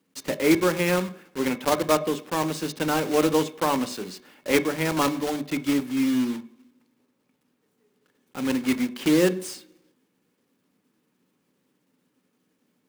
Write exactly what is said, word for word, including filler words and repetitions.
to Abraham. We're going to talk about those promises tonight. What are those promises? Abraham, I'm going to give you, I'm going to give you kids.